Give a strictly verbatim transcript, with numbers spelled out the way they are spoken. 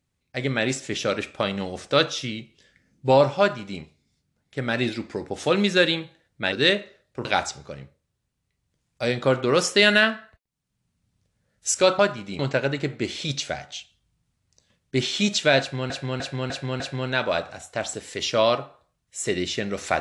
اگه مریض فشارش پایین افتاد چی؟ بارها دیدیم که مریض رو پروپوفول میذاریم، مریض رو قطع میکنیم. آیا این کار درسته یا نه؟ اسکات ها دیدیم معتقده که به هیچ وجه به هیچ وجه ما, ما, ما, ما, ما نباید از ترس فشار سدیشن رو فدا